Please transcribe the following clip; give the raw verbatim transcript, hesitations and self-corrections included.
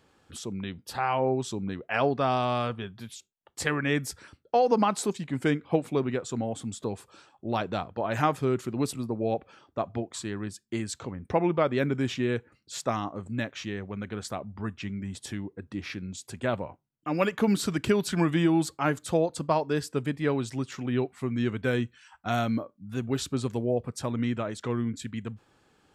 some new Tau, some new Eldar, Tyranids, all the mad stuff you can think. Hopefully we get some awesome stuff like that. But I have heard through the Whispers of the Warp that book series is coming. Probably by the end of this year, start of next year, when they're going to start bridging these two editions together. And when it comes to the Kill Team reveals, I've talked about this. The video is literally up from the other day. Um, the Whispers of the Warp are telling me that it's going to be the